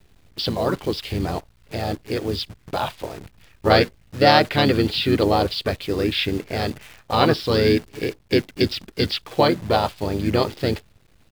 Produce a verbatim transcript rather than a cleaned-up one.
some articles came out, and it was baffling, right? right. That kind of ensued a lot of speculation, and honestly, it, it it's it's quite baffling. You don't think